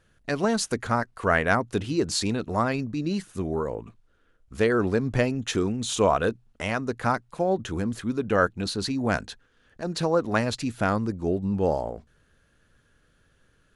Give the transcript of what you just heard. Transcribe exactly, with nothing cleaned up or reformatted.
At last the cock cried out that he had seen it lying beneath the world. There Limpang Chung sought it, and the cock called to him through the darkness as he went, until at last he found the golden ball.